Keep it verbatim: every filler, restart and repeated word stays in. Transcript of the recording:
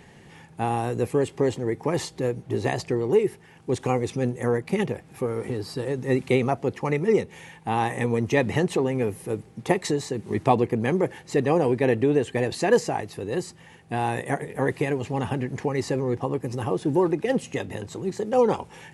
Uh, the first person to request uh, disaster relief was Congressman Eric Cantor for his, uh, they came up with twenty million dollars. Uh, and when Jeb Hensarling of, of Texas, a Republican member, said, no, no, we've got to do this, we've got to have set-asides for this, uh, Eric Cantor was one of one hundred twenty-seven Republicans in the House who voted against Jeb Hensarling. He said, no, no,